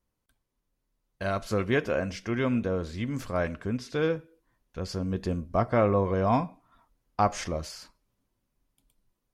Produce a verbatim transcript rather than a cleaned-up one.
Er absolvierte ein Studium der Sieben Freien Künste, das er mit dem Baccalaureat abschloss.